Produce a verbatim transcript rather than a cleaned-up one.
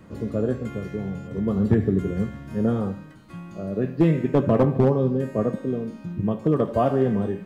மற்றும் கதிரேசன் சாருக்கும் ரொம்ப நன்றி சொல்லிக்கிறேன். ஏன்னா ரெட் ஜெயின் கிட்ட படம் போனதுமே படத்தில் மக்களோட பார்வையே மாறிடுச்சு.